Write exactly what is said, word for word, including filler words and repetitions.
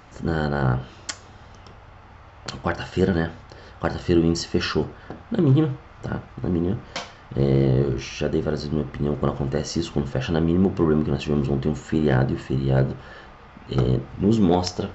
na, na quarta-feira, né? Quarta-feira o índice fechou na mínima, tá? Na mínima. É, eu já dei várias vezes minha opinião quando acontece isso, quando fecha na mínima. O problema é que nós tivemos ontem um feriado, e o feriado é, nos mostra